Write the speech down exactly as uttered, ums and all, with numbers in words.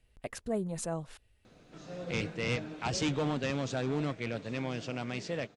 Explain yourself. Este, así como tenemos algunos que lo tenemos en zona maicera.